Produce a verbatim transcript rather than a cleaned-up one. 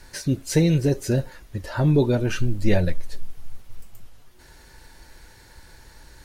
Es sind zehn Sätze mit hamburgischem Dialekt.